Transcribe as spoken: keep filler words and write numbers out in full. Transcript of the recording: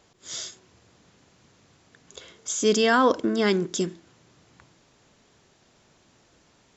сериал няньки